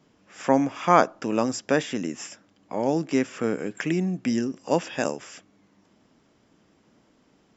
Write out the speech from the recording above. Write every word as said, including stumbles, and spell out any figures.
from heart to lung specialists all gave her a clean bill of health